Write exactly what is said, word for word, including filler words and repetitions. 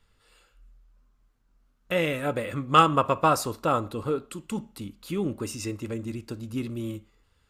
Eh, vabbè, mamma, papà soltanto, eh, tu- tutti, chiunque si sentiva in diritto di dirmi